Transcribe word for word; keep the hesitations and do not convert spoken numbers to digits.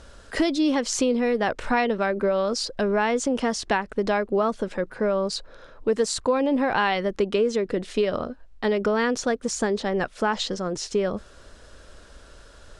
Could ye have seen her, that pride of our girls, arise and cast back the dark wealth of her curls, with a scorn in her eye that the gazer could feel, and a glance like the sunshine that flashes on steel?